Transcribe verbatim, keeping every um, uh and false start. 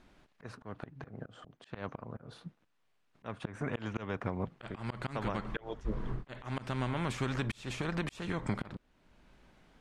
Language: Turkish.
Escort'a gidemiyorsun. Şey yapamıyorsun. Ne yapacaksın? Elizabeth ama. E, ama kanka bak. E, ama tamam ama şöyle de bir şey şöyle de bir şey yok mu kardeşim?